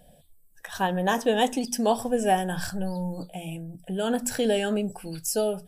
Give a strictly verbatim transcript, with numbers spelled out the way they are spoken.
ככה על מנת באמת לתמוך בזה, אנחנו לא נתחיל היום עם קבוצות,